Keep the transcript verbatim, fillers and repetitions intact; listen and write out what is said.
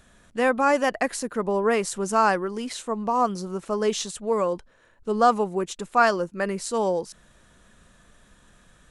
Thereby that execrable race was I, released from bonds of the fallacious world, the love of which defileth many souls.